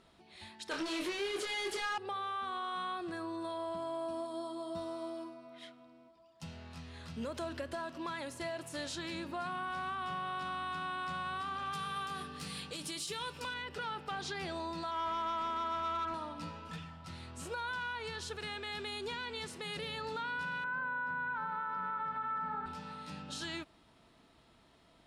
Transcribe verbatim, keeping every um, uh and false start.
Чтоб не видеть обман и ложь. Но только так мое сердце живо, и течет моя кровь по жилам. Знаешь, время меня не смирило.